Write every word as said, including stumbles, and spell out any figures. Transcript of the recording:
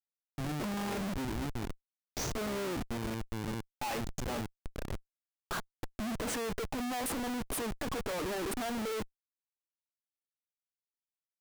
そのみっつ言ったことをやはり賛同